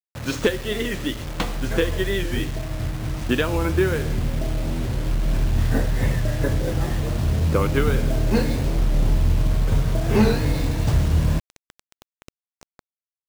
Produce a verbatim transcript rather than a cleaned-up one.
Just take it easy. Just take it easy. You don't want to do it. Don't do it.